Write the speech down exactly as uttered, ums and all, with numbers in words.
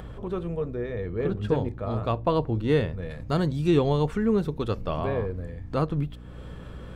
꽂아준 건데 왜 그렇죠. 문제입니까? 어, 그러니까 아빠가 보기에 네. 나는 이게 영화가 훌륭해서 꽂았다. 네, 네. 나도 미...